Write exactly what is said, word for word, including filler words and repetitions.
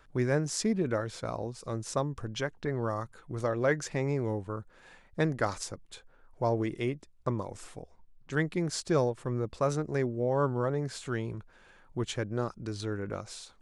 We then seated ourselves on some projecting rock with our legs hanging over and gossiped while we ate a mouthful, drinking still from the pleasantly warm running stream which had not deserted us.